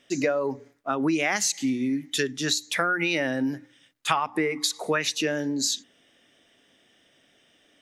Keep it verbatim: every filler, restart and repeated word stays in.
ago, uh, we asked you to just turn in topics, questions,